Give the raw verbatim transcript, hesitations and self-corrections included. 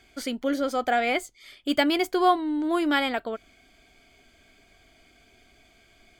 sus impulsos otra vez. Y también estuvo muy mal en la cobertura.